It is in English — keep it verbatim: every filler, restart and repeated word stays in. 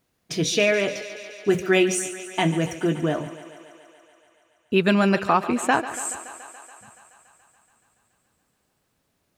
to share it with grace and with goodwill. Even when the coffee sucks?